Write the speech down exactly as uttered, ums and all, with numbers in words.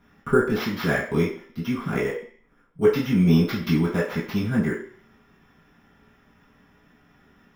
purpose exactly did you hide it? What did you mean to do with that fifteen hundred?